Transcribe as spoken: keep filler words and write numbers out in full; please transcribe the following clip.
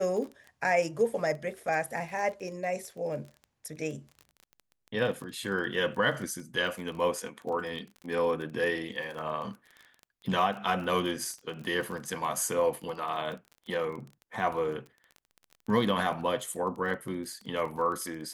So I go for my breakfast. I had a nice one today. Yeah, for sure. Yeah, breakfast is definitely the most important meal of the day. And um, you know, I, I notice a difference in myself when I, you know, have a really don't have much for breakfast, you know, versus